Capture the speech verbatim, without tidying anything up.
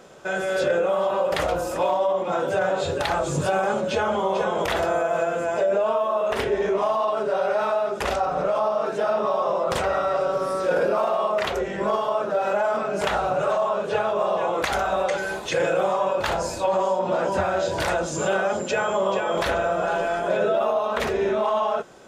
چرا پس آمدش از غم کمان است الهی مادرم زهرا جوان است الهی مادرم زهرا جوان است چرا پس آمدش از غم کمان است